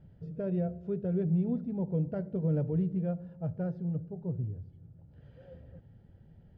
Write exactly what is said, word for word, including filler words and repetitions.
Fue tal vez mi último contacto con la política hasta hace unos pocos días.